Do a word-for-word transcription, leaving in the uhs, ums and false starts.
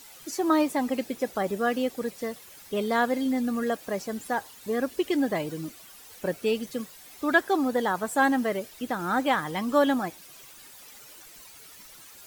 മോശമായി സംഘടിപ്പിച്ച പരിപാടിയെക്കുറിച്ച് എല്ലാവരിൽ നിന്നുമുള്ള പ്രശംസ വെറുപ്പിക്കുന്നതായിരുന്നു. പ്രത്യേകിച്ചും തുടക്കം മുതൽ അവസാനം വരെ ഇതാകെ അലങ്കോലമായി.